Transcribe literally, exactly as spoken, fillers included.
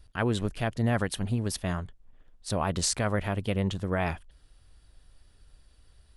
I was with Captain Everts when he was found, so I discovered how to get into the raft.